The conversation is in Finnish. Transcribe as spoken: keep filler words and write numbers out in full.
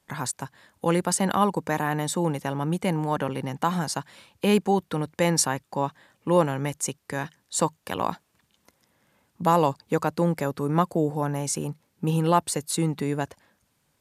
rahasta, olipa sen alkuperäinen suunnitelma miten muodollinen tahansa, ei puuttunut pensaikkoa, luonnonmetsikköä, sokkeloa. Valo, joka tunkeutui makuuhuoneisiin, mihin lapset syntyivät,